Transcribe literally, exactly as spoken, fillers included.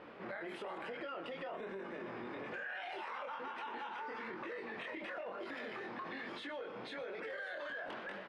Keep going, keep going, keep going. Keep going. Chew it, chew it.